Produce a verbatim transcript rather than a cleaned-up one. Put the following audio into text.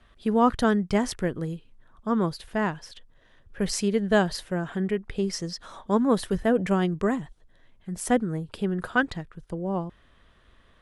He walked on desperately, almost fast, proceeded thus for a hundred paces, almost without drawing breath, and suddenly came in contact with the wall.